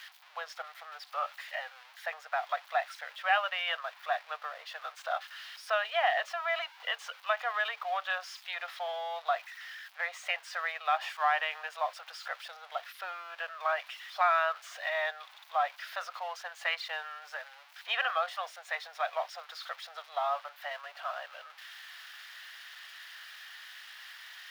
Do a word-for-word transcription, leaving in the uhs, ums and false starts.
wisdom from this book and things about like black spirituality and like black liberation and stuff. So yeah, it's a really, it's like a really gorgeous, beautiful, like very sensory, lush writing. There's lots of descriptions of like food and like plants and like physical sensations and even emotional sensations, like lots of descriptions of love and family time and